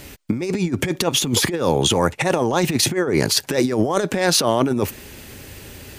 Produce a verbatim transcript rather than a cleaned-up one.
Maybe you picked up some skills or had a life experience that you want to pass on in the